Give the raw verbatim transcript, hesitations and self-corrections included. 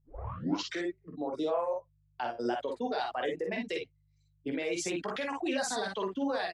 que mordió a la tortuga, aparentemente. Y me dice, ¿y por qué no cuidas a la tortuga?